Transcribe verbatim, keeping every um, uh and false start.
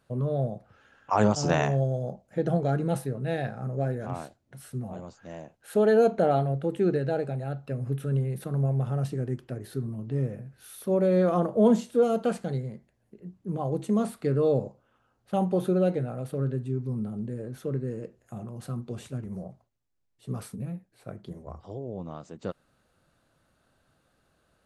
の、ありまあすね。のヘッドホンがありますよね、あのワイヤレはい。スありの。ますね。それだったらあの途中で誰かに会っても普通にそのまま話ができたりするので、それあの音質は確かにまあ落ちますけど、散歩するだけならそれで十分なんで、それであの散歩したりもしますね、最近は。そうなんですね。じゃあ